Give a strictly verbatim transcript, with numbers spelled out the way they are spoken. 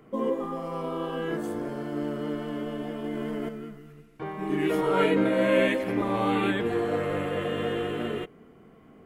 If I make my